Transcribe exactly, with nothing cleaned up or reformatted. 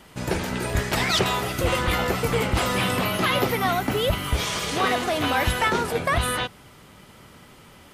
Hi, Penelope. Want to play Marshmallows with us?